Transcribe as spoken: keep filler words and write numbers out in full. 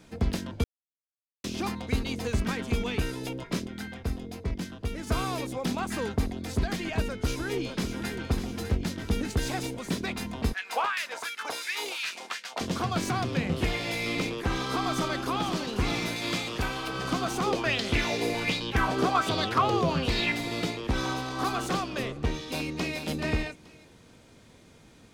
shook beneath his mighty weight. His arms were muscled, sturdy as a tree. His chest was thick and wide as it could be. Come on, me. Come on, some cone. Come on, me. Come on, some cone. Come on, me.